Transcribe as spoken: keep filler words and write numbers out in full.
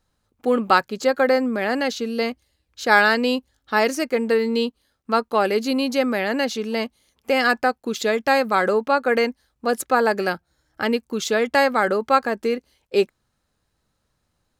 पूण बाकीचे कडेन मेळनाशिल्लें शाळांनी हायर सेकंडरींनी वा कॉलेजींनी जें मेळनाशिल्लें तें आतां कुशळटाय वाडोवपा कडेन वचपा लागलां आनी कुशळटाय वाडोवपा खातीर एक